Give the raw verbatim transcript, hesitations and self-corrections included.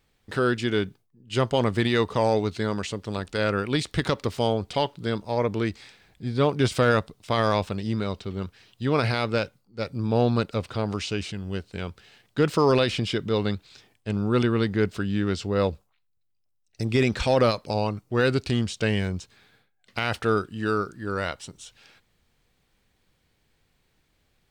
encourage you to jump on a video call with them or something like that, or at least pick up the phone, talk to them audibly. You don't just fire up, fire off an email to them. You want to have that, that moment of conversation with them. Good for relationship building and really, really good for you as well. And getting caught up on where the team stands after your, your absence.